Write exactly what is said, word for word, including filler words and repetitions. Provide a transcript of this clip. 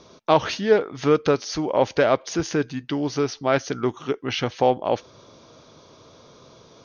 Auch hier wird dazu auf der Abszisse die Dosis meist in logarithmischer Form auf